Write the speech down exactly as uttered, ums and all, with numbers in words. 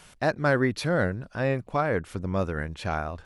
At my return, I inquired for the mother and child.